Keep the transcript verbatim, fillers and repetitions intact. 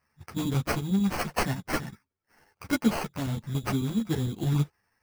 фундативная ассоциация. Кто-то считает видеоигры